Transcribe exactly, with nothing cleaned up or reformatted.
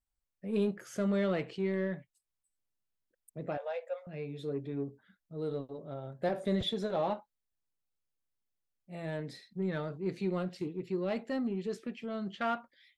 ink somewhere like here. If I like them, I usually do a little, uh, that finishes it off. And, you know, if you want to, if you like them, you just put your own chop.